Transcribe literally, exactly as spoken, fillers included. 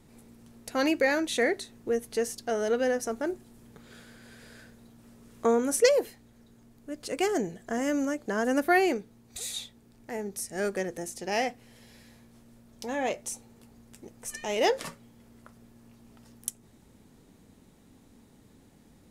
tawny brown shirt with just a little bit of something on the sleeve, which again, I am like not in the frame. I am so good at this today. Alright, next item.